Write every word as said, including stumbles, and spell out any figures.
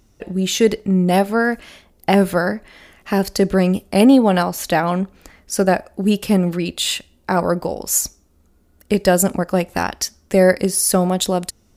We should never, ever have to bring anyone else down so that we can reach our goals. It doesn't work like that. There is so much love